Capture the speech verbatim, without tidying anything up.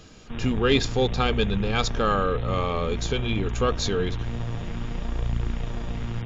to race full-time in the NASCAR uh, Xfinity or Truck Series,